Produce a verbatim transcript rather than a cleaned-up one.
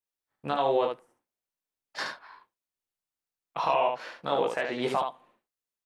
那我好，那我猜是一方。